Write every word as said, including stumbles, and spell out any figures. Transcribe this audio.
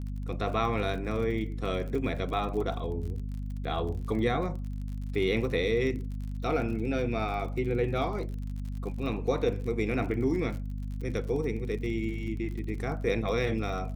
Còn Tà Bao là nơi thờ Đức Mẹ Tà Bao vô đạo đạo Công giáo á, thì em có thể, đó là những nơi mà khi lên đó ấy, cũng là một quá trình, bởi vì nó nằm trên núi mà, nên Tà Cố thì em có thể đi đi đi, đi cáp. Thì anh hỏi em là